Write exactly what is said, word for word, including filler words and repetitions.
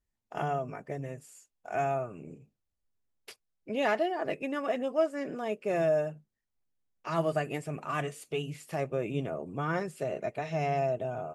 Oh my goodness. Um, yeah, I did, I, like, you know, and it wasn't like uh I was like in some outer space type of, you know, mindset. Like I had uh